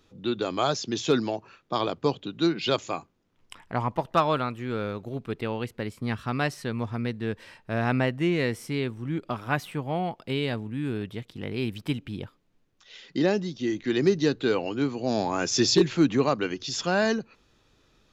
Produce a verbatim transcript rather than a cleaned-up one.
de Damas, mais seulement par la porte de Jaffa. Alors un porte-parole hein, du euh, groupe terroriste palestinien Hamas, Mohamed euh, Hamadeh, euh, s'est voulu rassurant et a voulu euh, dire qu'il allait éviter le pire. Il a indiqué que les médiateurs, en œuvrant à un cessez-le-feu durable avec Israël,